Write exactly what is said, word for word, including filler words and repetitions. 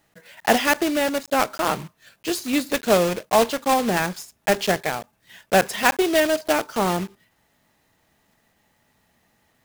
at happy mammoth dot com. Just use the code AltarCallMaths at checkout. That's happy mammoth dot com.